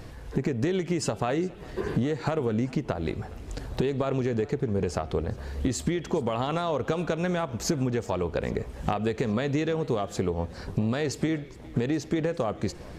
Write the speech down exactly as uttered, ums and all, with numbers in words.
देखिए, दिल की सफाई ये हर वली की तालीम है। तो एक बार मुझे देखें, फिर मेरे साथ होने, स्पीड को बढ़ाना और कम करने में आप सिर्फ मुझे फॉलो करेंगे। आप देखें, मैं धीरे हूँ तो आप स्लो हों, मैं स्पीड मेरी स्पीड है तो आपकी